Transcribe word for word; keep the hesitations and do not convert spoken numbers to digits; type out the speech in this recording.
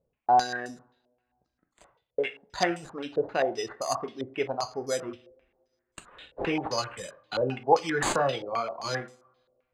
And it pains me to say this, but I think we've given up already. Seems like it. And what you were saying, I, I